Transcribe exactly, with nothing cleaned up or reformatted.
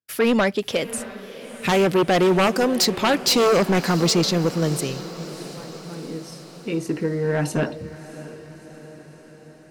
Free Market Kids. Hi, everybody. Welcome to part two of my conversation with Lindsay. Is a superior asset.